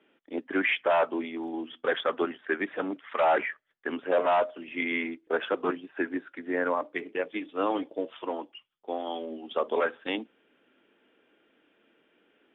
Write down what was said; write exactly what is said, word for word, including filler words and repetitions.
entre o Estado e os prestadores de serviço é muito frágil. Temos relatos de prestadores de serviço que vieram a perder a visão em confronto com os adolescentes.